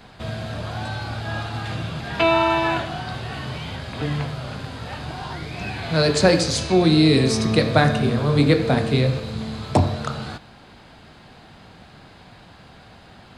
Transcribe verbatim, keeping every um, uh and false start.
Now, it takes us four years to get back here. When we get back here,